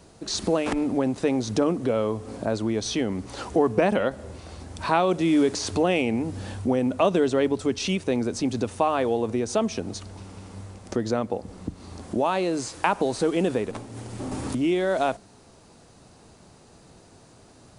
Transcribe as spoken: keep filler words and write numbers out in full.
Explain when things don't go as we assume? Or better, how do you explain when others are able to achieve things that seem to defy all of the assumptions? For example, why is Apple so innovative? Year after